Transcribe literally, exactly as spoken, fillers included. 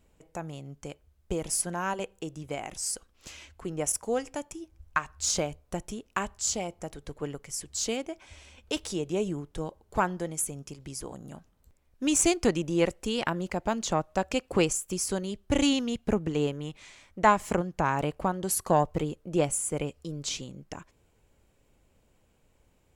personale e diverso. Quindi ascoltati, accettati, accetta tutto quello che succede e chiedi aiuto quando ne senti il bisogno. Mi sento di dirti, amica panciotta, che questi sono i primi problemi da affrontare quando scopri di essere incinta.